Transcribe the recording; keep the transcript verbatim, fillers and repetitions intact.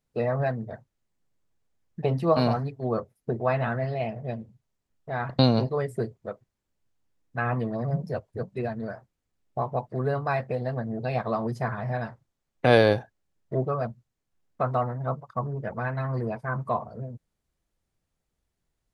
เลยนะเพื่อนแบบเป็นช่วงตอนที่อืมกูแบบฝึกว่ายน้ำแรกๆเพื่อนนะกูก็อืมไปฝึกแบบนานอยู่นะเกือบเกือบเดือนอยู่อะพอพอกูเริ่มว่ายเป็นแล้วเหมือนกูก็อยากลองวิชาใช่ไหมเออกูก็แบบตอนตอนนั้นเขาเขามีแบบว่านั่งเรือข้ามเกาะ